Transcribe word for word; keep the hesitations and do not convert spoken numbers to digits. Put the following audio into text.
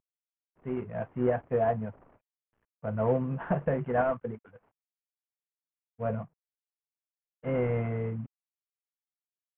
Sí, así hace años, cuando aún se alquilaban películas. Bueno, eh,